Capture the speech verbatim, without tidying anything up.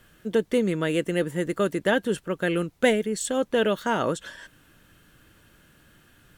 Το τίμημα για την επιθετικότητά τους προκαλούν περισσότερο χάος